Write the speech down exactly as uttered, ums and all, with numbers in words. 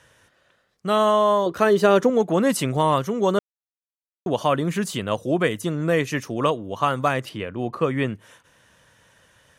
那看一下中国国内情况啊，中国呢五号零时起呢，湖北境内是除了武汉外铁路客运